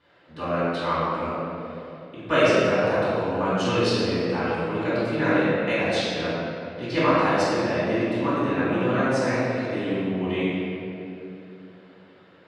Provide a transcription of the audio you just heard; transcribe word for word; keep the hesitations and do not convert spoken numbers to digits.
Donald Trump. Il paese è trattato con maggiore severità e il comunicato finale è la Cina, richiamata a rispettare i diritti umani della minoranza etnica degli Uiguri.